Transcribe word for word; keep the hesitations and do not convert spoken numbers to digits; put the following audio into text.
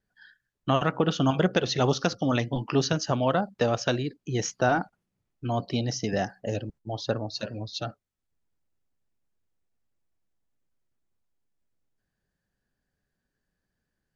No recuerdo su nombre, pero si la buscas como La Inconclusa en Zamora, te va a salir y está, no tienes idea, hermosa, hermosa, hermosa.